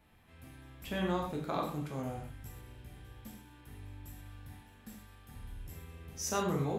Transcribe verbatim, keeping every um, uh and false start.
Turn off the car controller. Some remote